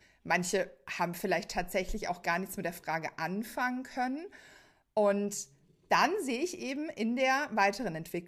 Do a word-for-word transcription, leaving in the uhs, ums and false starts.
Manche haben vielleicht tatsächlich auch gar nichts mit der Frage anfangen können. Und dann sehe ich eben in der weiteren Entwicklung,